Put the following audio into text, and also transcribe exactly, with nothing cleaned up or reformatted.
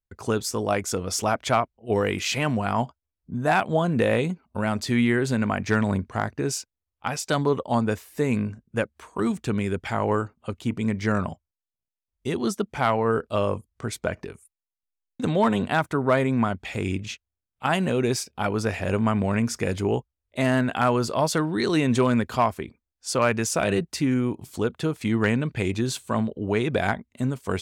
eclipse the likes of a Slapchop or a ShamWow, that one day, around two years into my journaling practice, I stumbled on the thing that proved to me the power of keeping a journal. It was the power of perspective. The morning after writing my page, I noticed I was ahead of my morning schedule, and I was also really enjoying the coffee. So I decided to flip to a few random pages from way back in the first